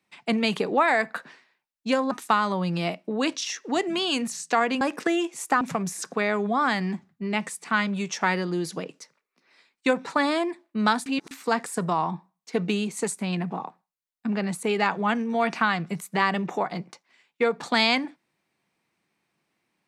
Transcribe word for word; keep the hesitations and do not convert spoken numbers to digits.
and make it work, you'll end up following it, which would mean starting likely stop from square one next time you try to lose weight. Your plan must be flexible to be sustainable. I'm going to say that one more time. It's that important. Your plan